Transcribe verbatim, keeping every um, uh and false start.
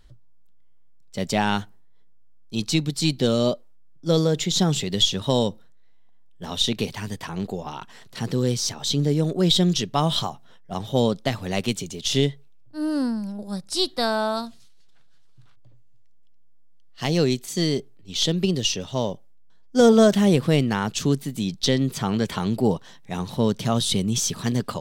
佳佳，你记不记得乐乐去上学的时候，老师给他的糖果啊，他都会小心的用卫生纸包好，然后带回来给姐姐吃。嗯，我记得。还有一次你生病的时候，乐乐他也会拿出自己珍藏的糖果，然后挑选你喜欢的口